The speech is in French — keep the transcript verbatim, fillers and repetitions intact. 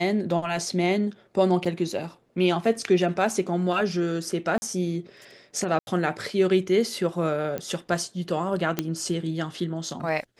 dans la semaine, pendant quelques heures. Mais en fait, ce que j'aime pas, c'est quand moi, je sais pas si ça va prendre la priorité sur, euh, sur passer du temps à regarder une série, un film ensemble. Ouais,